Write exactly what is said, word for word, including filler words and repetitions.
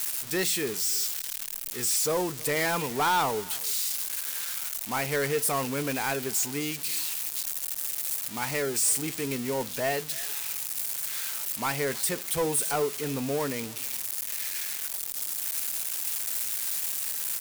dishes is so damn loud. My hair hits on women out of its league. My hair is sleeping in your bed. My hair tiptoes out in the morning.